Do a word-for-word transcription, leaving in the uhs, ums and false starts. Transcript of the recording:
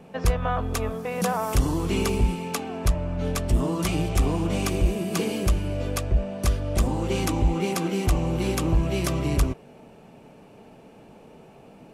Duri, duri, duri, duri, duri, duri, duri, duri, duri.